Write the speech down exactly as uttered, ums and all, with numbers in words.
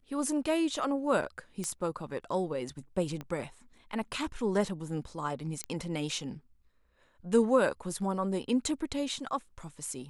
He was engaged on a work, he spoke of it always with bated breath, and a capital letter was implied in his intonation. The work was one on the interpretation of prophecy.